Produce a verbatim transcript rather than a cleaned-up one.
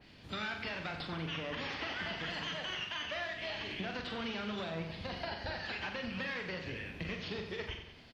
Oh, I've got about twenty kids. Another twenty on the way. I've been very busy.